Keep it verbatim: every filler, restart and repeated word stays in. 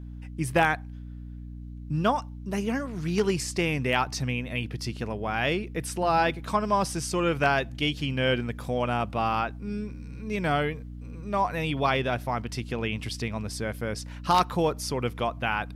is that not they don't really stand out to me in any particular way. It's like Economos is sort of that geeky nerd in the corner, but, you know, not in any way that I find particularly interesting on the surface. Harcourt sort of got that